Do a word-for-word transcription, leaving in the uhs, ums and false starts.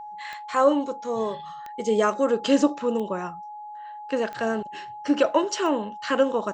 다음부터 이제 야구를 계속 보는 거야. 그래서 약간 그게 엄청 다른 것 같아.